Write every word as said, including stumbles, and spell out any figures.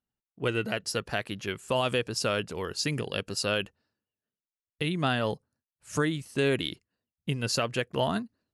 whether that's a package of five episodes or a single episode, email free thirty in the subject line